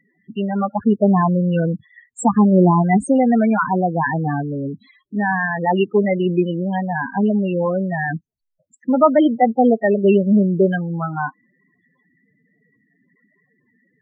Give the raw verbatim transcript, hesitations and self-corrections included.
Hindi na mapakita namin yun sa kanila na sila naman yung alagaan namin. Na lagi ko nadidinig nga na, alam mo yun, na mababaligtad pala talaga yung mundo ng mga